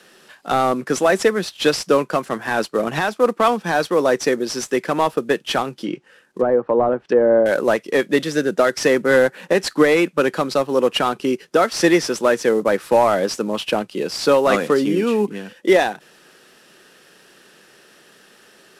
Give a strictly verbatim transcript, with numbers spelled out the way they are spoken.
Because um, lightsabers just don't come from Hasbro. And Hasbro, the problem with Hasbro lightsabers is they come off a bit chunky, right? With a lot of their, like, if they just did the Darksaber. It's great, but it comes off a little chunky. Darth Sidious's lightsaber by far is the most chunkiest. So, like, oh, for huge. you, yeah. yeah.